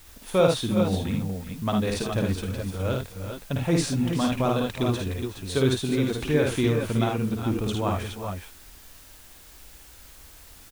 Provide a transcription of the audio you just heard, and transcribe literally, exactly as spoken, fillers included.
First in the morning, Monday, September twenty-third, and hastened my toilette guiltily, so as to leave a clear field for Madame the Cooper's wife.